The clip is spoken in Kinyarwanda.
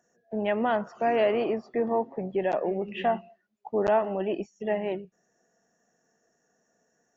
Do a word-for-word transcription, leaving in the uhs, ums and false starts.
inyamaswa yari izwiho kugira ubucakura muri Isiraheli